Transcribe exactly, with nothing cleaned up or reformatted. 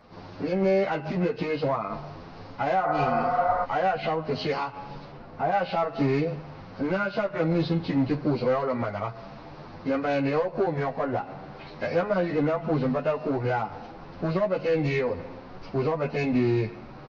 Ini alqibla ce zuwa aya mi aya sharti siha aya sharti na sharti mi sun cin ki ku so yawan mana yamba ne ko mi ko la yamba yi na ku sun bata ku ya ku zo ba ten di yo ku zo ba ten di